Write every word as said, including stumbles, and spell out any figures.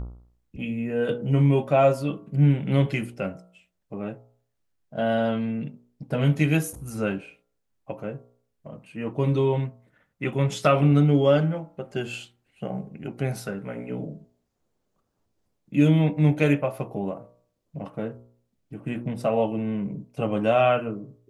E eh, no meu caso, hum, não tive tantas, ok? Ahm, também tive esse desejo, ok? Pronto, Eu quando, eu quando estava ainda no ano, para teres noção, eu pensei, bem, eu, eu não, não quero ir para a faculdade, ok? Eu queria começar logo a trabalhar,